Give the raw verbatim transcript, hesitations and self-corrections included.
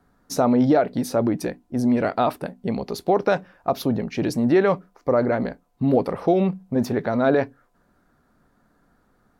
Самые яркие события из мира авто и мотоспорта обсудим через неделю в программе Motorhome на телеканале